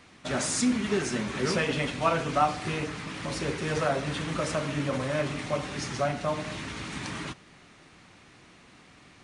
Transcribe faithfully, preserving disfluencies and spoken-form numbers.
Dia cinco de dezembro. É isso aí, gente. Bora ajudar, porque com certeza a gente nunca sabe o dia de amanhã, a gente pode precisar, então